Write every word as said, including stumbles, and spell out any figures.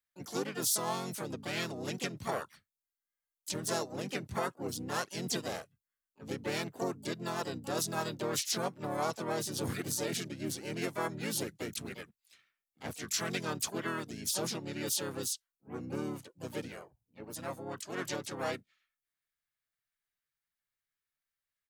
included a song from the band Linkin Park. Turns out Linkin Park was not into that. The band, quote, did not and does not endorse Trump nor authorize his organization to use any of our music, they tweeted. After trending on Twitter, the social media service removed the video. It was enough for a Twitter joke to write,